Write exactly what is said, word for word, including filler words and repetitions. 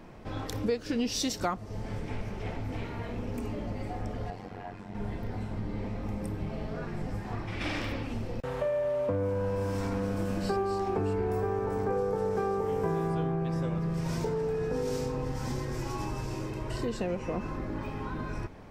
Większy niż ściska. Ślicznie wyszło.